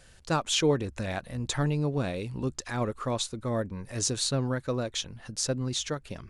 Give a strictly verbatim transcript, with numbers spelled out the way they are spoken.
stopped short at that, and turning away, looked out across the garden as if some recollection had suddenly struck him.